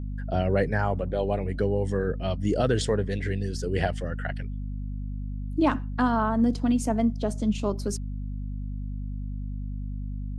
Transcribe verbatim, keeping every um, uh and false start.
uh, right now. But Belle, why don't we go over uh, the other sort of injury news that we have for our Kraken? Yeah, uh, on the twenty-seventh, Justin Schultz was